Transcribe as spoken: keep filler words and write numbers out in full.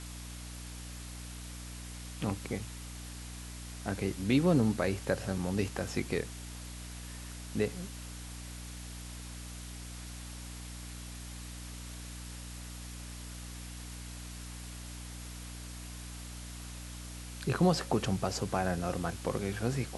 Ok. Ok, vivo en un país tercermundista, así que de, ¿y cómo se escucha un paso paranormal? Porque yo sí